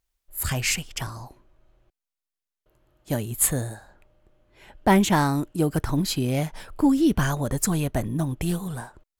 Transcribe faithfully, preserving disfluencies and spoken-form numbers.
才睡着。有一次，班上有个同学故意把我的作业本弄丢了，